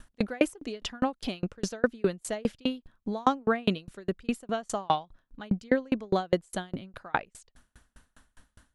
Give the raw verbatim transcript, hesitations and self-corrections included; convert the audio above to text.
The grace of the eternal King preserve you in safety, long reigning for the peace of us all, my dearly beloved son in Christ.